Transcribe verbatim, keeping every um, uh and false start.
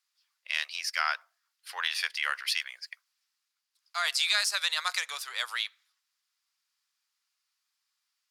and he's got forty to fifty yards receiving in this game. All right, do you guys have any? I'm not going to go through every